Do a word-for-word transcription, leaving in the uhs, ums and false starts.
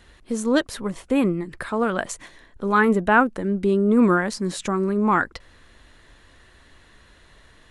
His lips were thin and colorless, the lines about them being numerous and strongly marked.